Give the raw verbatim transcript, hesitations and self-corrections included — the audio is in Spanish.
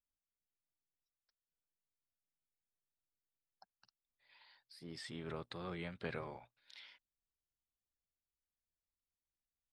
Sí, sí, bro, todo bien, pero